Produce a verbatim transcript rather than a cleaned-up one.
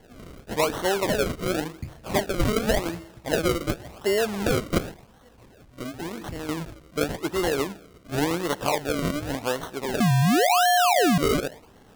So I sold them at four, cut them in the morning, and I did it four minutes. And in came the Italy, wearing the cowboy and vest,